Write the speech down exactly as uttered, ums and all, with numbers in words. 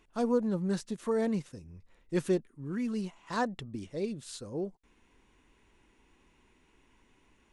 I wouldn't have missed it for anything, if it really had to behave so.